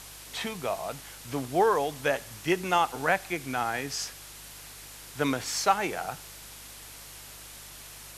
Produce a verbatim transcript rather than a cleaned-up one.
to God, the world that did not recognize the Messiah